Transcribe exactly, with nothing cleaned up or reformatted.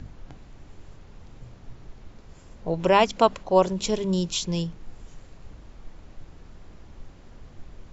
убрать попкорн черничный